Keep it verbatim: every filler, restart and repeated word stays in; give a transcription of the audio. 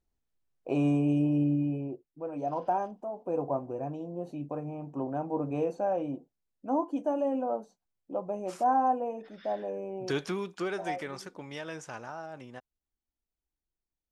Eh, bueno, ya no tanto, pero cuando era niño, sí, por ejemplo, una hamburguesa y no, quítale los, los vegetales, quítale Entonces tú, tú eres del que no se carne. comía la ensalada ni nada.